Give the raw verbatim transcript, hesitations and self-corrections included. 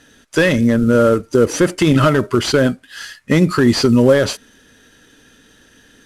thing, and the the fifteen hundred percent increase in the last